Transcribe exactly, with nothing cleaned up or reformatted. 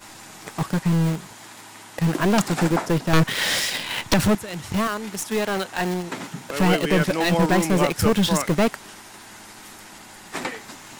auch gar keinen, keinen Anlass dafür gibt, sich da davor zu entfernen, bist du ja dann ein, Ver- ein, ein vergleichsweise exotisches Gewächs.